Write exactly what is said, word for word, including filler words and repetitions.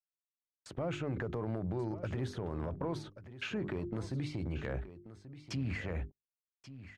Спашин, которому был адресован вопрос, шикает на собеседника. «Тише! Тише!